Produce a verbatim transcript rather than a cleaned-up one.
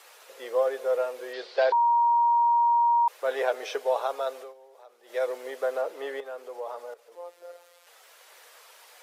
دیواری دارند و یه در ولی همیشه با همند و همدیگر رو میبینند و با هم ارتباط دارند.